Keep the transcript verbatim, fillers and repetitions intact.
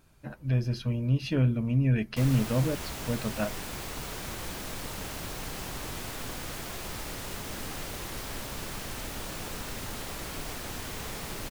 Desde su inicio el dominio de Kenny Roberts fue total.